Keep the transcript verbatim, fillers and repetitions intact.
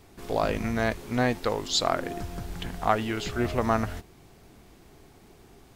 apply na NATO side. I use Rifleman